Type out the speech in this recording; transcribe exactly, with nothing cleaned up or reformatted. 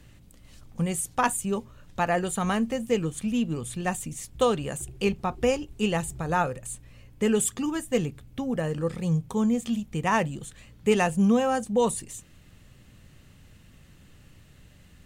Un espacio para los amantes de los libros, las historias, el papel y las palabras, de los clubes de lectura, de los rincones literarios, de las nuevas voces.